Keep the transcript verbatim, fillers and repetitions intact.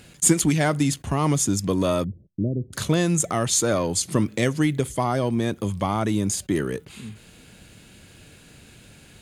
Since we have these promises, beloved, let us cleanse ourselves from every defilement of body and spirit.